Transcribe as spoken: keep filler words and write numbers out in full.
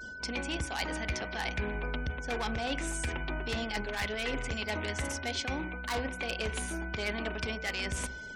opportunity, so I decided to apply. So what makes being a graduate in A W S special? I would say it's the learning opportunity that is